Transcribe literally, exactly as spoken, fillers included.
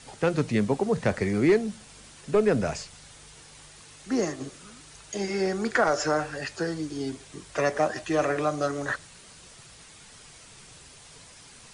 Tanto tiempo. ¿Cómo estás, querido? ¿Bien? ¿Dónde andás? Bien. Eh, en mi casa estoy, trata, estoy arreglando algunas